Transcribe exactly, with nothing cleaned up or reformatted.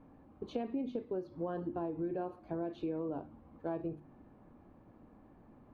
The championship was won by Rudolf Caracciola, driving